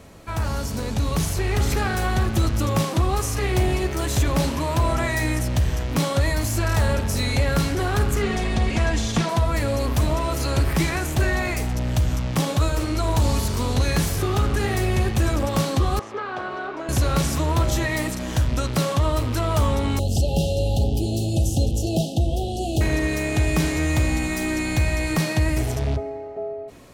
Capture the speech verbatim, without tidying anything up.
Знайду свій шлях до того світла, що горить в моїм серці. Є надія, що його захистить. Повернусь, коли судити голос нами зазвучить. До того дому, за який серце болить.